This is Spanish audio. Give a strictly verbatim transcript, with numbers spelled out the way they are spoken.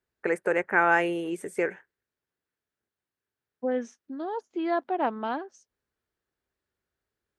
Que la historia acaba ahí y se cierra. Pues no, sí da para más.